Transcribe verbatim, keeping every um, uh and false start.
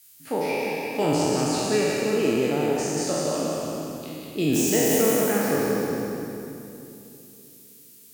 på konstnärschef och i Stockholm. Insläpp provokation.